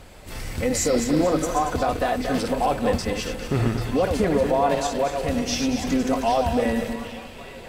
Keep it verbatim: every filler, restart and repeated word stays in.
And so we want to talk about that in terms of augmentation. Mm-hmm. What can robotics, what can machines do to augment